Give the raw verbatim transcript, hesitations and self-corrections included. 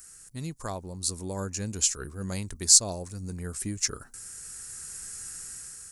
Many problems of large industry remain to be solved in the near future.